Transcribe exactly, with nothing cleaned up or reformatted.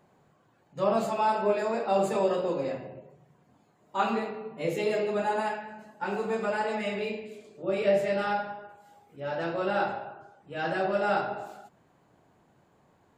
दोनों समान बोले हुए अव से औरत हो गया। अंग, ऐसे ही अंग बनाना है। अंग पे बनाने में भी वही ऐसे ना, यादा गोला, यादा गोला,